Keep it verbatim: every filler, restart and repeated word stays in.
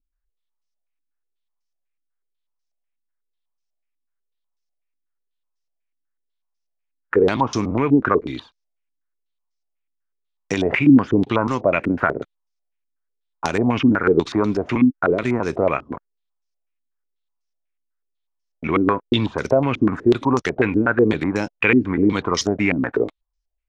Creamos un nuevo croquis. Elegimos un plano para trazar. Haremos una reducción de zoom al área de trabajo. Luego, insertamos un círculo que tendrá de medida tres milímetros de diámetro.